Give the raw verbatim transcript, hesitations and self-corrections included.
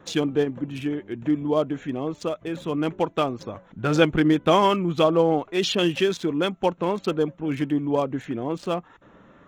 d'un budget de loi de finances et son importance. Dans un premier temps, nous allons échanger sur l'importance d'un projet de loi de finances.